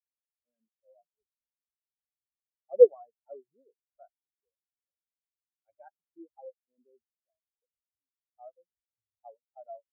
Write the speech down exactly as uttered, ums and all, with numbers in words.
And so I did. Otherwise, I was really impressed with it. I got to see how it handled that carbon, how it cut out